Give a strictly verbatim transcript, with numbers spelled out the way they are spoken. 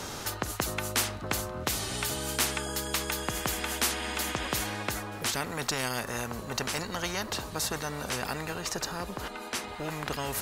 Wir standen mit, der, äh, mit dem Entenriet, was wir dann äh, angerichtet haben. Obendrauf